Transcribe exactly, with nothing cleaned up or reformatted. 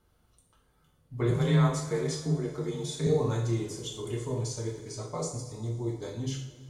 Боливарианская республика Венесуэла надеется, что в реформе Совета Безопасности не будет дальнейших